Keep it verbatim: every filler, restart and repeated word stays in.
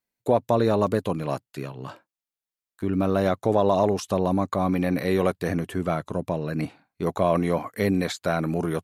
Kukkoa paljalla betonilattialla. Kylmällä ja kovalla alustalla makaaminen ei ole tehnyt hyvää kropalleni, joka on jo ennestään murjottu